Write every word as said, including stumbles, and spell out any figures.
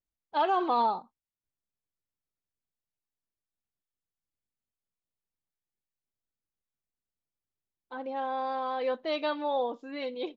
あらまあ。ありゃー、予定がもうすでに